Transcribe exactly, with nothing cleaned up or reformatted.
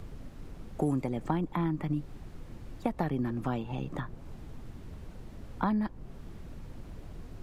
Kuuntele vain ääntäni ja tarinan vaiheita. Anna